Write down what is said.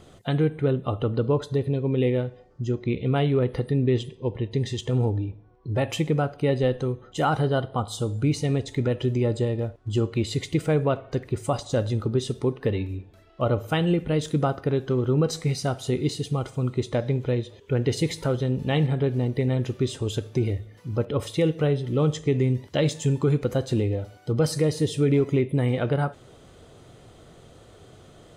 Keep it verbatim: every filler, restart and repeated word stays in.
Android twelve out of the box देखने को मिलेगा, जो कि M I you I thirteen based operating system होगी। बैटरी की बात किया जाए तो चार हज़ार पाँच सौ बीस एम एच की बैटरी दिया जाएगा, जो कि पैंसठ वाट तक की फास्ट चार्जिंग को भी सपोर्ट करेगी। और अब फाइनली प्राइस की बात करें तो रूमर्स के हिसाब से इस स्मार्टफोन की स्टार्टिंग प्राइस छब्बीस हज़ार नौ सौ निन्यानवे रुपीस हो सकती है, बट ऑफिशियल प्राइस लॉन्च के दिन तेईस जून को ही पता चलेगा। तो बस गाइस इस वीडियो के लिए इतना ही। अगर आप